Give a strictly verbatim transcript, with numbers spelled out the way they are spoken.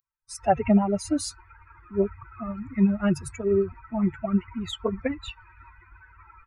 static analysis work um, in an ancestral point one D square bench.